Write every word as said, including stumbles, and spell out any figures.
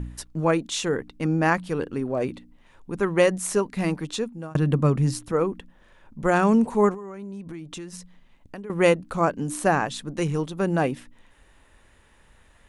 white shirt, immaculately white, with a red silk handkerchief knotted about his throat, brown corduroy knee breeches, and a red cotton sash with the hilt of a knife